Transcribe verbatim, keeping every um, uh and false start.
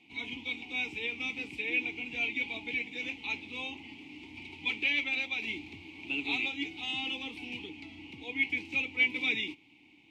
शुरू कर दिता है सेल का ते सेल लगन जा रही है बाबे रेट के अज तो बड़े पैरे भाजी। बिल्कुल जी ऑल ओवर सूट वो भी डिजिटल प्रिंट भाजी।